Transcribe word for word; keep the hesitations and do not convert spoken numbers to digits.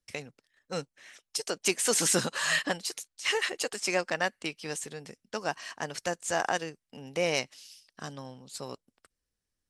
回の。うん。ちょっとち、そうそうそう。あの、ちょっと、ちょっと違うかなっていう気はするんで、とが、あの、二つあるんで、あの、そう。